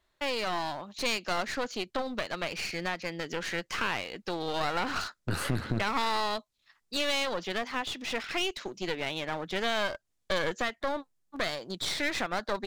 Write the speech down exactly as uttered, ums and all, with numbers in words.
哎呦，这个说起东北的美食，那真的就是太多了。然后，因为我觉得它是不是黑土地的原因呢？我觉得，呃，在东北你吃什么都比